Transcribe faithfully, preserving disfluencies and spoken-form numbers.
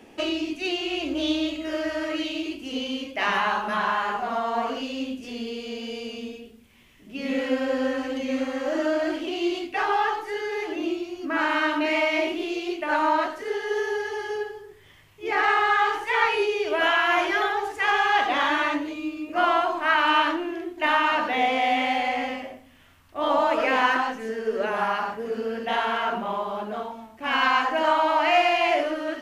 いち、肉いち、卵いち、牛乳ひとつに豆ひとつ、野菜はよさらにごはん食べ、おやつは果物